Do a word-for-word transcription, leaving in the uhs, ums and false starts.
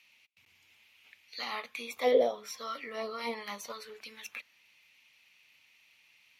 La artista la usó luego en las dos últimas presentaciones.